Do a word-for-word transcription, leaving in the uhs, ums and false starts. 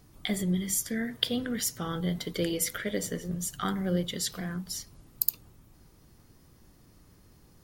As a minister, King responded to Day's criticisms on religious grounds.